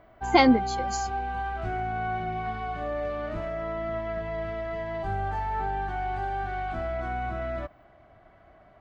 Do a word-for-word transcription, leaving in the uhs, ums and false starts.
Sandwiches.